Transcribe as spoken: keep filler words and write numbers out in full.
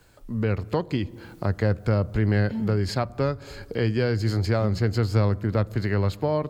Bertocchi, aquest primer de dissabte. Ella és llicenciada en Ciències de l'Activitat Física i l'Esport,